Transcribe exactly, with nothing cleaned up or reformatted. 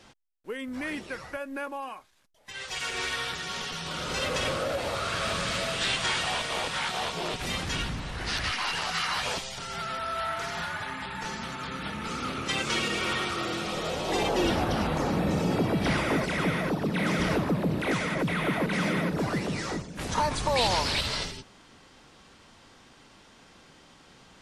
We need to fend them off! Transform!